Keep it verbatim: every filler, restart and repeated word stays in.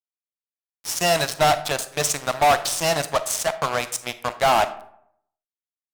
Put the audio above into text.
Sin is not just missing the mark. Sin is what separates me from God.